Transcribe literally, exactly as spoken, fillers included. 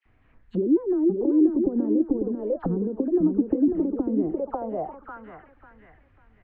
எல்லா நாளும் கோயிலுக்கு போனாலே போதும், அங்க கூட நமக்கு ஃப்ரெண்ட்ஸ் கிடைப்பாங்க.